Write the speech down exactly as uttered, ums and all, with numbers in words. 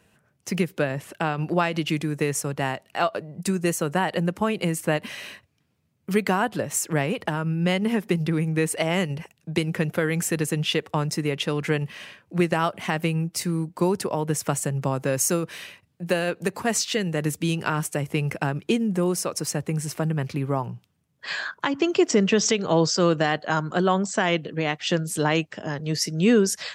to give birth? Um, why did you do this or that? Uh, do this or that? And the point is that regardless, right, um, men have been doing this and been conferring citizenship onto their children without having to go to all this fuss and bother. So the the question that is being asked, I think, um, in those sorts of settings is fundamentally wrong. I think it's interesting also that um, alongside reactions like uh, Newsy News,